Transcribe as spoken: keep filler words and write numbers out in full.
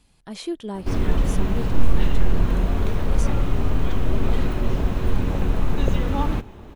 I should like to have some little food.